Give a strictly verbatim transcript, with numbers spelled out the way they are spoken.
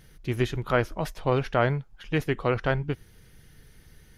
die sich im Kreis Ostholstein, Schleswig-Holstein befinden.